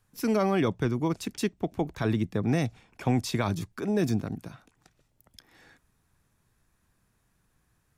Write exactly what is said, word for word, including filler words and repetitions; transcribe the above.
승강을 옆에 두고 칙칙폭폭 달리기 때문에 경치가 아주 끝내준답니다.